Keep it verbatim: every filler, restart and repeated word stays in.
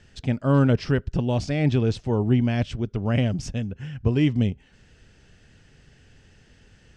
can earn a trip to Los Angeles for a rematch with the Rams. And believe me,